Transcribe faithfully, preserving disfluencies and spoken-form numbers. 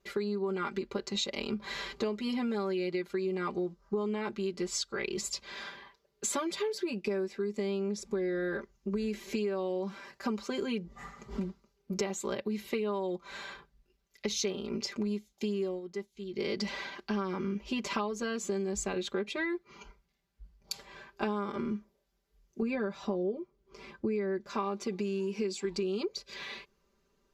for you will not be put to shame. Don't be humiliated, for you not will, will not be disgraced. Sometimes we go through things where we feel completely desolate. We feel ashamed. We feel defeated. Um, he tells us in this side of scripture, um, we are whole. We are called to be his redeemed.